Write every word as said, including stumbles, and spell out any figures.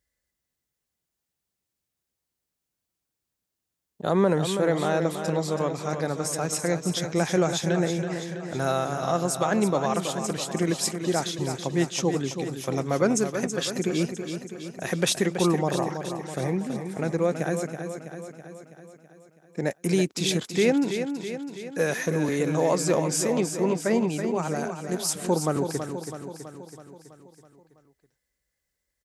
يا عم انا مش فارق معايا لفت نظر ولا حاجه، انا بس عايز حاجه يكون شكلها حلو عشان انا ايه. انا غصب عني ما بعرفش انزل اشتري لبس كتير عشان طبيعه شغلي وكده، فلما بنزل بحب اشتري ايه، احب اشتري كل مره واحدة، فاهمني؟ فانا دلوقتي عايزك تنقي لي تيشرتين آه، حلوين، اللي هو قصدي قميصين يكونوا فاهم يليقوا على لبس فورمال وكده.